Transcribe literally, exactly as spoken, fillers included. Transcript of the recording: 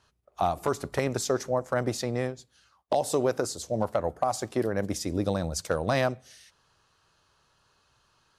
uh, first obtained the search warrant for N B C News. Also with us is former federal prosecutor and N B C legal analyst Carol Lamb.